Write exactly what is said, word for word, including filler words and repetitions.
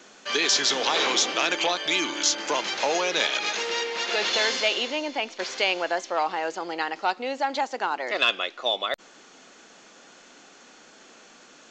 This is Ohio's nine o'clock News from O N N. Good Thursday evening, and thanks for staying with us for Ohio's only nine o'clock News. I'm Jessica Goddard. And I'm Mike Colmeyer.